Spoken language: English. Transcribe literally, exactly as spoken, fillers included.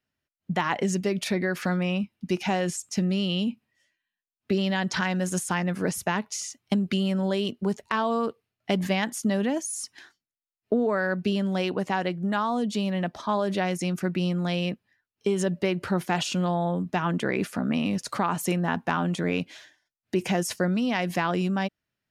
that is a big trigger for me, because to me, being on time is a sign of respect, and being late without advance notice or being late without acknowledging and apologizing for being late is a big professional boundary for me. It's crossing that boundary, because for me, I value my